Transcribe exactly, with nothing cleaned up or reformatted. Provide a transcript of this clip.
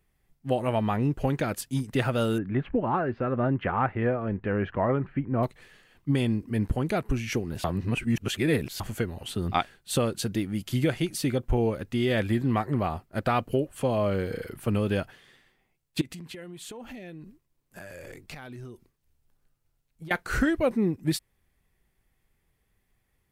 hvor der var mange point guards i. Det har været lidt sporadisk, så har der været en Jar her og en Darius Garland, fint nok. Men, men point guard-positionen er sammen. Den var måske helst for fem år siden. Så, så det, vi kigger helt sikkert på, at det er lidt en mangelvare. At der er brug for, øh, for noget der. Din Jeremy Sochan-kærlighed. Øh, jeg køber den, hvis